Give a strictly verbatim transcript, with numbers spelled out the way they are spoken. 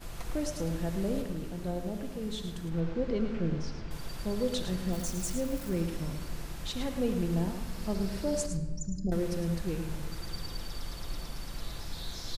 Crystal had laid me under an obligation to her good influence, for which I felt sincerely grateful. She had made me laugh for the first time since my return to England.